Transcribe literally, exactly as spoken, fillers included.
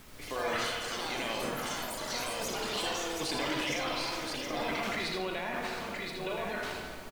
for, you know, and everything else. The country's doing that. The country's doing that.